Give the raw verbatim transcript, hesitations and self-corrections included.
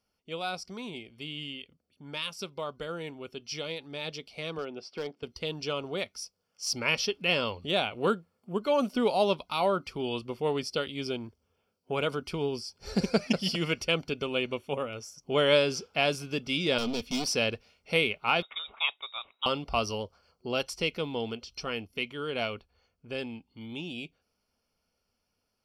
You'll ask me, the massive barbarian with a giant magic hammer and the strength of ten John Wicks. Smash it down. Yeah, we're we're going through all of our tools before we start using whatever tools you've attempted to lay before us. Whereas, as the D M, if you said, hey, I've got a puzzle, let's take a moment to try and figure it out, then me,